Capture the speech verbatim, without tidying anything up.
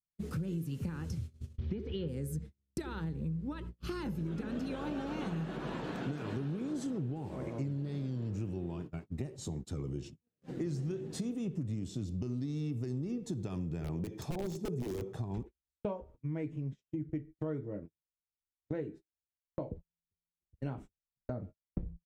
Crazy cut. This is... Darling, what have you done to your hair? Now, the reason why In Name Drivel Like That gets on television is that T V producers believe they need to dumb down because the viewer can't... Stop making stupid programs. Please, stop. Enough. Done.